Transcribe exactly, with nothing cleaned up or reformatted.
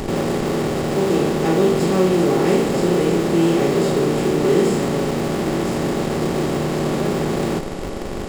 Okay, I won't tell you why, so basically I just go through this.